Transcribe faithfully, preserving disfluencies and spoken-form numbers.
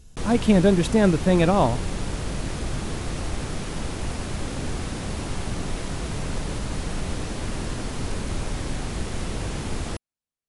I can't understand the thing at all.